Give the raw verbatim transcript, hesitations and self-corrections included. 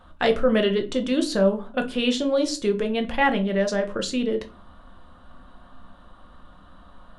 I permitted it to do so, occasionally stooping and patting it as I proceeded.